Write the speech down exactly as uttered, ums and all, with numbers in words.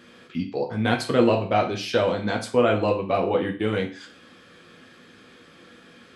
people. And that's what I love about this show, and that's what I love about what you're doing.